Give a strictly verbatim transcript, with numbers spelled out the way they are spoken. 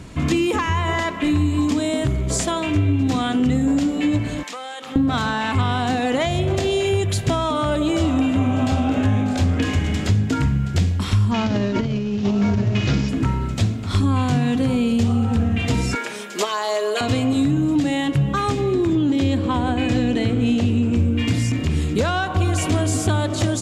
Be happy with someone new, but my heart aches for you. Heartaches, heartaches. My loving you meant only heartaches. Your kiss was such a